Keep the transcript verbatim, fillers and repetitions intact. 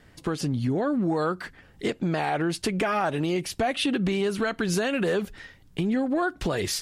person, your work, it matters to God, and he expects you to be his representative in your workplace.